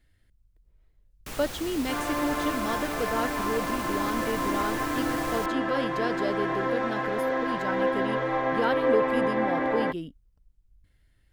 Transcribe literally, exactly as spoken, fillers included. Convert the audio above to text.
पच्छमी मैक्सिको च मादक पदार्थ रोधी दुआन दे दुरान इक फौजी ब्हाई ज्हाजै दे दुर्घटनाग्रस्त होई जाने करी ञारें लोकें दी मौत होई गेई।